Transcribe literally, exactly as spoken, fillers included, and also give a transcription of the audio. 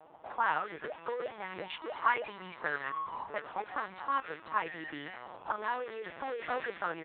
Cloud is a fully managed IDB service that sits on top of TiDB, allowing you to fully focus on your